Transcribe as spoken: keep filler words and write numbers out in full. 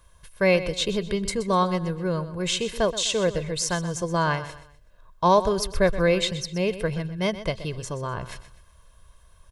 afraid that she had been too long in the room where she felt sure that her son was alive. All those preparations made for him meant that he was alive.